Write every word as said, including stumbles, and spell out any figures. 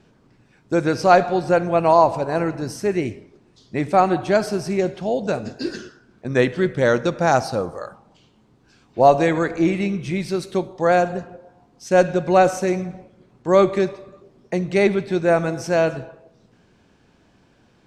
The disciples then went off and entered the city. They found it just as he had told them, and they prepared the Passover. While they were eating, Jesus took bread, said the blessing, broke it, and gave it to them and said,